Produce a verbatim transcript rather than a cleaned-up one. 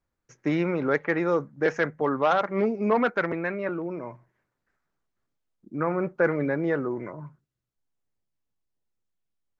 Steam y lo he querido desempolvar. No, no me terminé ni el uno. No me terminé ni el uno.